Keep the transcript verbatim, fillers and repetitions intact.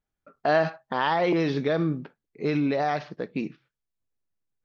أه عايش جنب اللي قاعد في تكييف.